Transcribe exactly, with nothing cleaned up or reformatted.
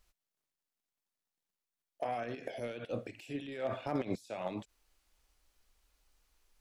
I heard a peculiar humming sound.